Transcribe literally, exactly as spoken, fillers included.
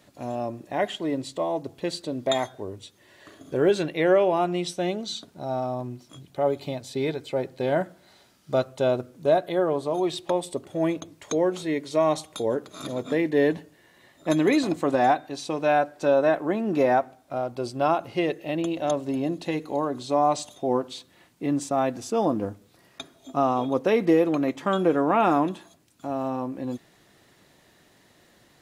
um, actually installed the piston backwards. There is an arrow on these things. Um, you probably can't see it, it's right there. But uh, that arrow is always supposed to point towards the exhaust port. And what they did, and the reason for that is so that uh, that ring gap uh, does not hit any of the intake or exhaust ports inside the cylinder. Um, what they did when they turned it around, um, and